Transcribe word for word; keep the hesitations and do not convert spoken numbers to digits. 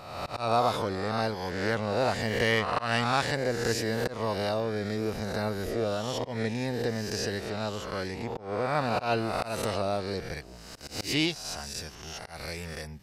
bajo el lema "El gobierno de la gente", una imagen del presidente rodeado de medio centenar de ciudadanos convenientemente seleccionados por el equipo gubernamental para trasladarle pregúntas. Y Sánchez busca reinventar